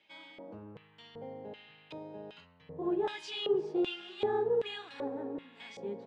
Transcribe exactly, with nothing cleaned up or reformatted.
不要轻信杨柳痕，写